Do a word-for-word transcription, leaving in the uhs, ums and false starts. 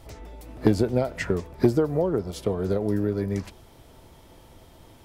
Is it not true? Is there more to the story that we really need to